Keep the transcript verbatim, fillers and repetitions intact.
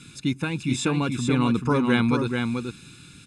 Ski, thank you so much for being on the program with us.